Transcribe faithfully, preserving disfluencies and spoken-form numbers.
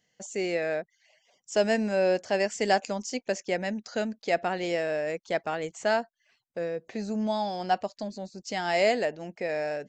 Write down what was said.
C'est, heu, ça a même, heu, traversé l'Atlantique parce qu'il y a même Trump qui a parlé, heu, qui a parlé de ça, heu, plus ou moins en apportant son soutien à elle. Donc, heu,